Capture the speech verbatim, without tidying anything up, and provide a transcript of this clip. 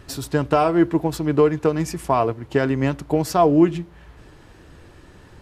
Sustentável e para o consumidor então nem se fala, porque é alimento com saúde,